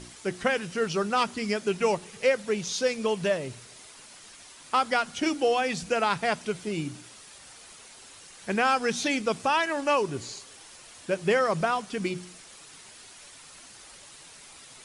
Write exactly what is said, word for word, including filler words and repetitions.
The creditors are knocking at the door every single day. I've got two boys that I have to feed. And now I received the final notice that they're about to be